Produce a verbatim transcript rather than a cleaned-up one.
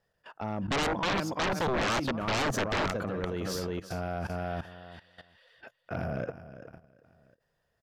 Um, but I'm, I'm, I'm also not surprised that they're not going to release uh, uh, uh,